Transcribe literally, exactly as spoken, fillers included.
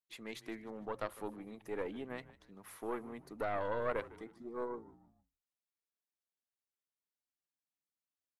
recentemente teve um Botafogo Inter aí, né? Que não foi muito da hora. O que que houve?